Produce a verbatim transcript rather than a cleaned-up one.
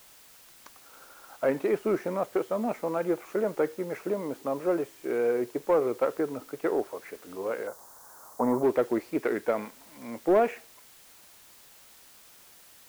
А интересующий нас персонаж, он одет в шлем, такими шлемами снабжались экипажи торпедных катеров, вообще-то говоря. У них был такой хитрый там плащ,